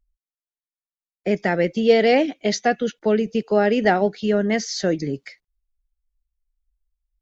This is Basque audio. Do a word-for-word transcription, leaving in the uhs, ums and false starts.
Eta betiere estatus politikoari dagokionez soilik.